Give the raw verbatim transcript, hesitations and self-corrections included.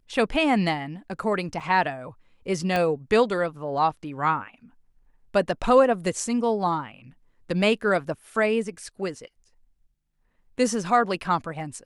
Chopin, then, according to Haddo, is no builder of the lofty rhyme, but the poet of the single line, the maker of the phrase exquisite. This is hardly comprehensive.